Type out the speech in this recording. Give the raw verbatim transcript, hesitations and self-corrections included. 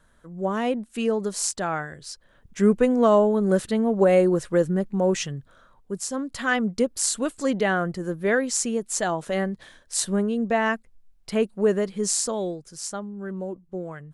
A wide field of stars, drooping low and lifting away with rhythmic motion, would sometime dip swiftly down to the very sea itself and, swinging back, take with it his soul to some remote bourne.